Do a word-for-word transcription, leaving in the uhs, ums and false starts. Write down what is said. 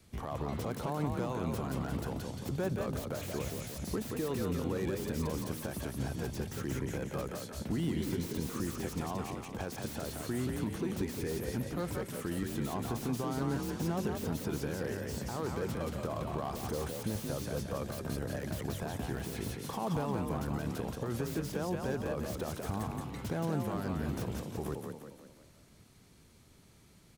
problem by calling Bell Environmental, the bedbug specialist. We're skilled in the latest and most effective methods at treating bedbugs. We use instant-freeze technology, pesticide-free, completely safe, and perfect for use in office environments and other sensitive areas. Our bedbug dog, Roscoe, sniffs out bedbugs and their eggs with accuracy. Call Bell Environmental or visit bell bedbugs dot com. Bell Environmental. Over